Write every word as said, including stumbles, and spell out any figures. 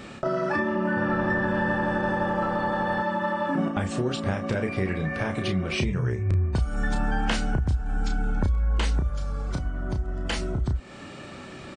iForce Pack dedicated in packaging machinery.